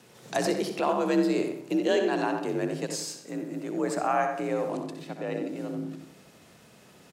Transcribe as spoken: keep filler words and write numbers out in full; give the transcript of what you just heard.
Also ich glaube, wenn Sie in irgendein Land gehen, wenn ich jetzt in, in die U S A gehe und ich habe ja in Ihren